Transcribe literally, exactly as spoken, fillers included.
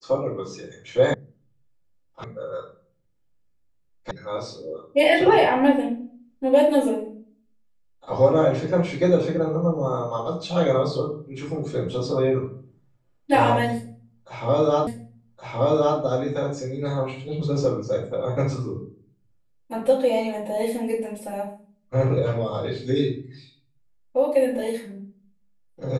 اتفرج بس يعني مش فاهم. خلاص. هي أذواق عامة، وجهات نظر. هو انا الفكره مش في كده، الفكره ان انا ما, ما عملتش حاجه، انا بس قلت نشوفه في مسلسل غيره. لا عملت. فحوالي عد حوالي عدى عليه ثلاث سنين احنا ما شفناش مسلسل من ساعتها. منطقي يعني، ما انت رخم جدا بصراحة. معلش ليه؟ هو كده انت رخم.